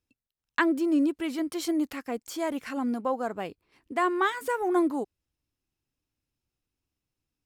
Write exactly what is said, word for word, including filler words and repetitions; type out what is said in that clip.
आं दिनैनि प्रेजेन्टेशननि थाखाय थियारि खालामनो बावगारबाय। दा मा जाबावनांगौ?